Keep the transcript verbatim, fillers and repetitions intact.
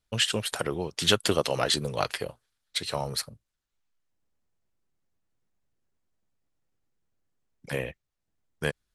조금씩 조금씩 다르고 디저트가 더 맛있는 것 같아요. 제 경험상. 네. 네.